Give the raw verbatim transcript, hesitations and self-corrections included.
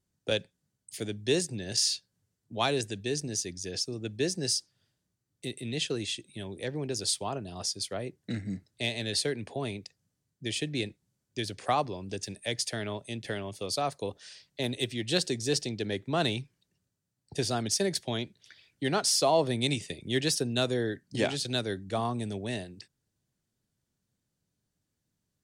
But for the business, why does the business exist? So the business initially, you know, everyone does a SWOT analysis, right? Mm-hmm. And, and at a certain point, there should be an there's a problem that's an external, internal, and philosophical. And if you're just existing to make money, to Simon Sinek's point, you're not solving anything. You're just another, yeah. you're just another gong in the wind.